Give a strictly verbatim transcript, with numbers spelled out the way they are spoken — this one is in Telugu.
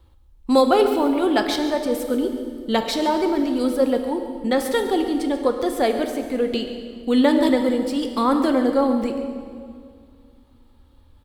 మొబైల్ ఫోన్లు లక్ష్యంగా చేసుకుని లక్షలాది మంది యూజర్లకు నష్టం కలిగించిన కొత్త సైబర్ సెక్యూరిటీ ఉల్లంఘన గురించి ఆందోళనగా ఉంది.